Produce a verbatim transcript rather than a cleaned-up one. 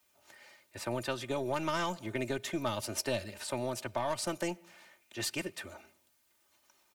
If someone tells you to go one mile, you're going to go two miles instead. If someone wants to borrow something, just give it to them.